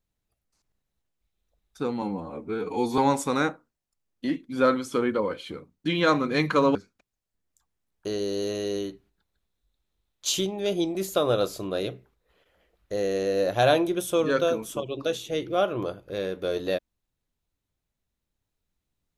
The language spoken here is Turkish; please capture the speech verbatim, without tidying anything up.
Tamam abi. O zaman sana ilk güzel bir soruyla başlıyorum. Dünyanın en kalabalık... Ee, Çin ve Hindistan arasındayım. Ee, herhangi bir soruda Yakınsın. sorunda şey var mı? Ee, böyle